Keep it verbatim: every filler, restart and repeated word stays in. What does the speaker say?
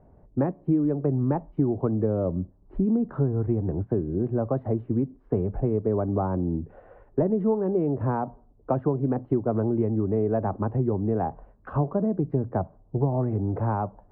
แมทธิวยังเป็นแมทธิวคนเดิมที่ไม่เคยเรียนหนังสือแล้วก็ใช้ชีวิตเสเพลไปวันๆและในช่วงนั้นเองครับก็ช่วงที่แมทธิวกำลังเรียนอยู่ในระดับมัธยมนี่แหละเขาก็ได้ไปเจอกับลอเรนครับ